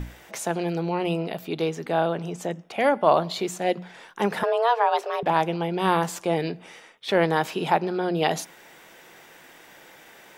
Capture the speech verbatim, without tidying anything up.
seven in the morning a few days ago, and he said, terrible. And she said, I'm coming over with my bag and my mask. And sure enough, he had pneumonia.